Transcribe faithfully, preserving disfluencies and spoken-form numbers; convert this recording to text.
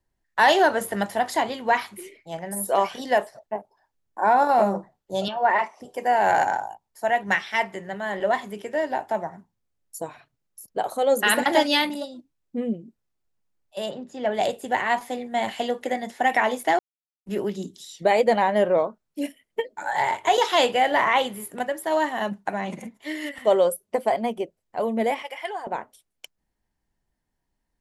ايوه بس ما اتفرجش عليه لوحدي، يعني انا صح. مستحيل اتفرج. اه اه. يعني هو اخري كده اتفرج مع حد، انما لوحدي كده لا طبعا. صح. لا خلاص بس احنا. عامة يعني مم. إيه انتي لو لقيتي بقى فيلم حلو كده نتفرج عليه سوا بيقوليلي. بعيدا عن الرعب. آه، اي حاجة، لا عادي ما دام سوا هبقى معاكي. خلاص اتفقنا جدا، اول ما الاقي حاجة حلوة هبعت.